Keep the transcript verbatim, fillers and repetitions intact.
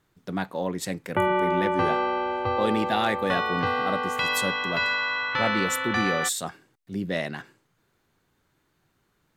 Mutta McAuley Schenker-Hupin levyä. Oli niitä aikoja, kun artistit soittivat radiostudioissa liveenä.